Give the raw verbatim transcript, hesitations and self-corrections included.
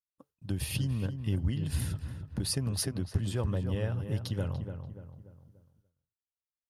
de Finn et Wilf peut s'énoncer de plusieurs manières équivalentes.